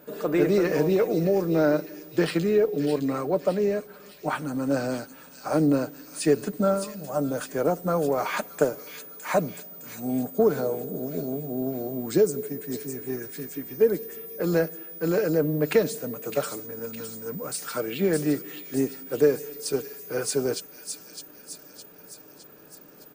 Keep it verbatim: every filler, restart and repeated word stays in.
هذه هذه امورنا داخليه، امورنا وطنيه، واحنا معناها عندنا سيادتنا وعندنا اختياراتنا، وحتى حد ونقولها وجازم في في في في في, في, في ذلك الا الا ما كانش ثم تدخل من المؤسسه الخارجيه اللي هذا